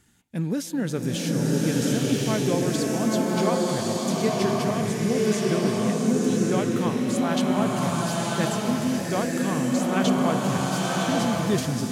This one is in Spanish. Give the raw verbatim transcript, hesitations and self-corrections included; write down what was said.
And listeners of this show will get a seventy-five dollars sponsored job credit to get your jobs more visibility at indeed.com slash podcast. That's indeed.com slash podcast. Terms and conditions